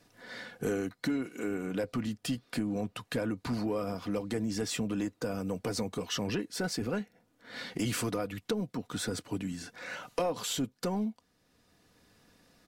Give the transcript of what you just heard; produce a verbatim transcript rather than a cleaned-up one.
euh, que euh, la politique, ou en tout cas le pouvoir, l'organisation de l'État n'ont pas encore changé, ça c'est vrai. Et il faudra du temps pour que ça se produise. Or, ce temps